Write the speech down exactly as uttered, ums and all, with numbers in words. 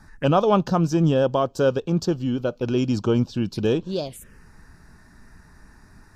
Another one comes in here about uh, the interview that the lady's going through today. Yes.